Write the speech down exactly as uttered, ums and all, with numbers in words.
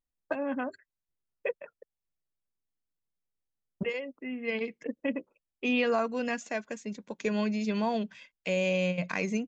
Aham. Desse jeito. E logo nessa época, assim, de Pokémon e Digimon, é, as